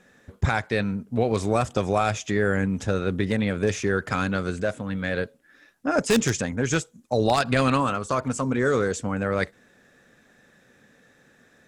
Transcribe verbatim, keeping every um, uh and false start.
packed in what was left of last year into the beginning of this year kind of has definitely made it, oh, it's interesting. There's just a lot going on. I was talking to somebody earlier this morning. They were like,